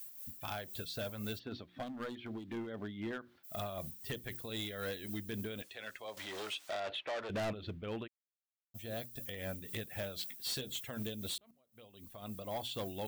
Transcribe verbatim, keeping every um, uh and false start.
five to seven. This is a fundraiser we do every year. Uh, typically, or we've been doing it ten or twelve years. Uh, it started out as a building project, and it has since turned into somewhat building fun, but also local